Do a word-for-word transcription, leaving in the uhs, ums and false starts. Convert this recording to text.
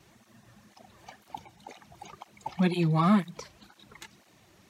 What do you want?